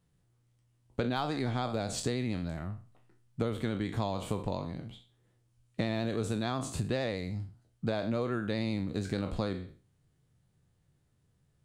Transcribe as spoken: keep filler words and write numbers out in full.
But now that you have that stadium there, there's going to be college football games. And it was announced today that Notre Dame is going to play